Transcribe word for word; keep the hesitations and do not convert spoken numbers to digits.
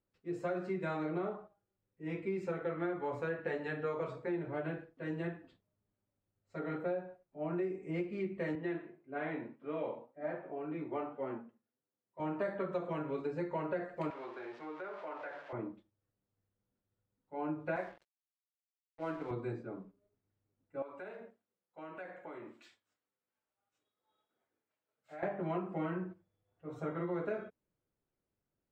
ये सारी चीज ध्यान रखना। एक ही सर्कल में बहुत सारे टेंजेंट ड्रॉ कर सकते हैं, इनफाइनाइट टेंजेंट सर्कल पे ओनली एक ही tangent line draw at only one point. Contact of the point बोलते हैं, कॉन्टैक्ट पॉइंट बोलते हैं, इसे बोलते हैं कॉन्टैक्ट पॉइंट। कॉन्टैक्ट पॉइंट बोलते हैं इसे हम, क्या होता है contact point. Eight one point तो सर्कल को कहते हैं